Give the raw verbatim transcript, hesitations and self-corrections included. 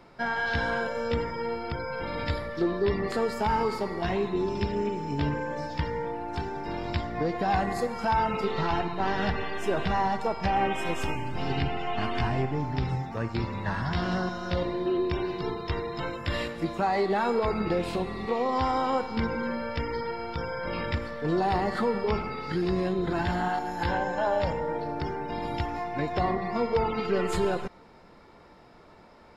หนุ่มๆสาวๆสมัยนี้ด้วยการสงครามที่ผ่านมาเสื้อผ้าก็แพงเสียสิ้นถ้าใครไม่มีก็ยิ่งหนาวที่ใครแล้วล้นด้วยสมรสและเขาหมดเรื่องราวไม่ต้องพะวงเรื่องเสื้อ